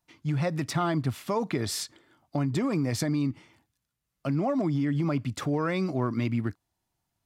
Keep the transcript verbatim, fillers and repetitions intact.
you had the time to focus on doing this. I mean, a normal year, you might be touring or maybe